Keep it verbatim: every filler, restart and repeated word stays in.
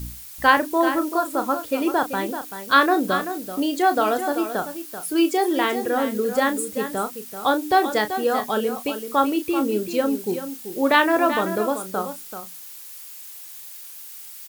कार्पोव्‌ଙ୍କ ସହ ଖେଳିବା ପାଇଁ ଆନନ୍ଦ ନିଜ ଦଳ ସହିତ ସ୍ୱିଜରଲ୍ୟାଣ୍ଡର ଲୁଜାନ୍ ସ୍ଥିତ ଅନ୍ତର୍ଜାତୀୟ ଅଲିମ୍ପିକ୍ କମିଟି ମ୍ୟୁଜିୟମକୁ ଉଡ଼ାଣର ବନ୍ଦୋବସ୍ତ